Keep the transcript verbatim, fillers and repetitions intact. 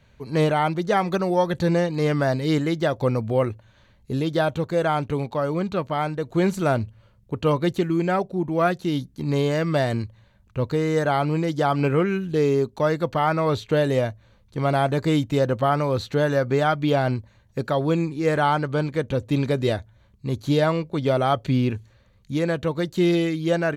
ne ran bi jam kan wogtene ne men Elijah Konobol Elijah to ke ran tun ko winter pande Queensland ku to ke luna ku dwa chi ne men to ke ran ne jam ne rul de ko ke pano Australia ki mana de ke tie de pano Australia be abian e ka win Iran ben ke to tin ga dia ne kiang ku jala pir yena to ke yena